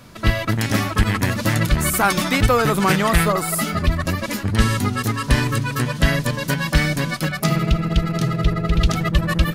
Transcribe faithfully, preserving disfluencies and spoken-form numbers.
Santito de los mañosos.